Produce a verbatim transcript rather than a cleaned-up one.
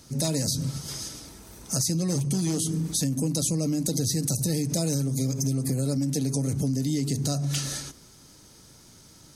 hectáreas. Haciendo los estudios se encuentra solamente trescientas tres hectáreas de lo que, de lo que realmente le correspondería y que está